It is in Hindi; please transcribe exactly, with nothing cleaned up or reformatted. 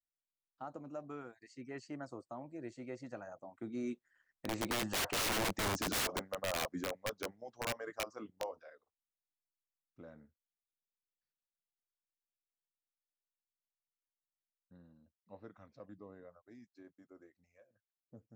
हाँ तो मतलब ऋषिकेश ही मैं सोचता हूँ कि ऋषिकेश ही चला जाता हूँ, क्योंकि ऋषिकेश जाके वो तीन से चार दिन में मैं आ भी जाऊंगा। जम्मू थोड़ा मेरे ख्याल से लंबा हो जाएगा प्लान। हम्म और फिर खर्चा भी तो होएगा ना भाई, जेब भी तो देखनी है।